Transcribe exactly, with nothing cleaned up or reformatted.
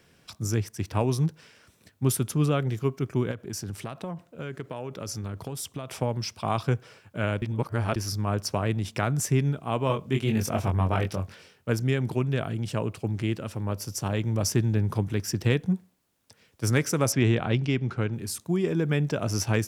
achtundsechzigtausend. Ich muss dazu sagen, die CryptoGlue-App ist in Flutter äh, gebaut, also in einer Cross-Plattform-Sprache. Äh, den Mocker hat dieses Mal zwei nicht ganz hin, aber wir gehen jetzt einfach mal weiter. Weil es mir im Grunde eigentlich auch darum geht, einfach mal zu zeigen, was sind denn Komplexitäten. Das nächste, was wir hier eingeben können, ist G U I-Elemente. Also das heißt,